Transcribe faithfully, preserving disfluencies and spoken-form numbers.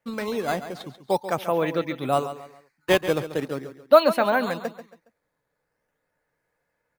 Bienvenido a este su podcast favorito titulado Desde los Territorios, donde semanalmente